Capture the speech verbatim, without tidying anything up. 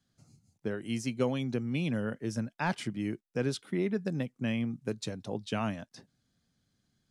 Their easygoing demeanor is an attribute that has created the nickname the Gentle Giant.